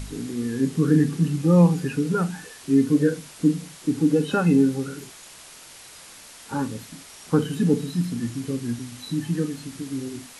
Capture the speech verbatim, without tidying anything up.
les, les, les Poulidor, ces choses-là. Et Pogacar, il est vrai. Ah, bah, pas de soucis, pas de soucis, c'est des figures du cyclisme.